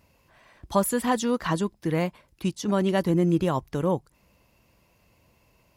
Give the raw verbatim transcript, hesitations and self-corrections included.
버스 사주 가족들의 뒷주머니가 되는 일이 없도록